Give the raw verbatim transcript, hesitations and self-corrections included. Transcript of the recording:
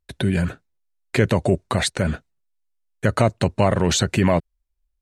ketokukkasten ja kattoparruissa kimaltavien